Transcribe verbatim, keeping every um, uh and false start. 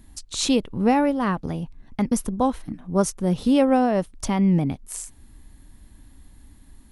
cheered very loudly, and Mister Boffin was the hero of ten minutes.